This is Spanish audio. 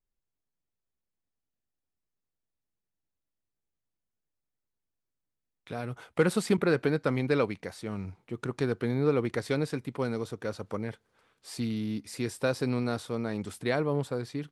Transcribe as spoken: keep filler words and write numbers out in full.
Claro, pero eso siempre depende también de la ubicación. Yo creo que dependiendo de la ubicación es el tipo de negocio que vas a poner. Si, si estás en una zona industrial, vamos a decir,